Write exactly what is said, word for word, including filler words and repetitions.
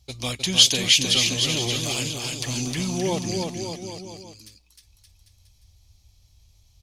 by two stations on the railway line from New Warden.